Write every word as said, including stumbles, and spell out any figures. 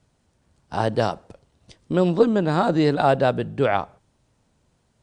آداب. من ضمن هذه الآداب الدعاء